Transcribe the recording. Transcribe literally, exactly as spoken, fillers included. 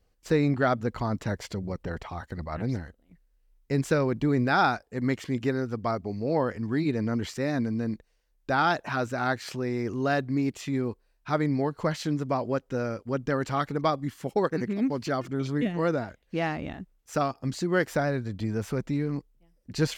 so you can grab the context of what they're talking about Absolutely. in there. And so doing that, it makes me get into the Bible more and read and understand. And then that has actually led me to having more questions about what the what they were talking about before in mm-hmm. a couple of chapters yeah. before that. Yeah, yeah. So I'm super excited to do this with you. Yeah. Just